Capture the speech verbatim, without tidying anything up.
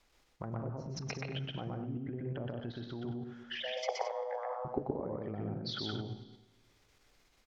Mein Herzenskind, mein Liebling, das bist du, Kuckuckäuglein zu.